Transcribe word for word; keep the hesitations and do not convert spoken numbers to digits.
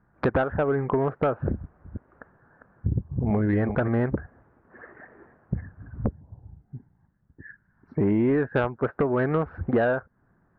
¿Qué tal, Jabrín? ¿Cómo estás? Muy bien también. Sí, se han puesto buenos. Ya